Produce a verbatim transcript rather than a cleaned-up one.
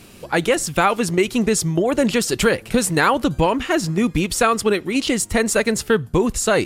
I guess Valve is making this more than just a trick, because now the bomb has new beep sounds when it reaches ten seconds for both sites.